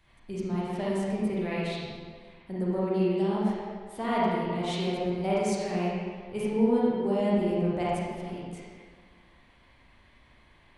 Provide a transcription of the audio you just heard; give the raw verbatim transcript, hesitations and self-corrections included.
is my first consideration, and the woman you love, sadly as she has been led astray, is a woman worthy of a better fate.